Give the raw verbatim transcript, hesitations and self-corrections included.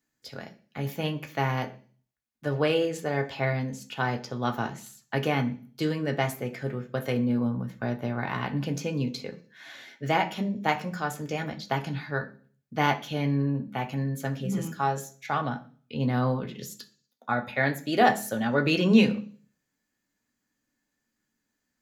to it. I think that the ways that our parents tried to love us, again, doing the best they could with what they knew and with where they were at and continue to, that can that can cause some damage. That can hurt. That can that can in some cases Mhm. cause trauma. You know, just our parents beat us, so now we're beating you.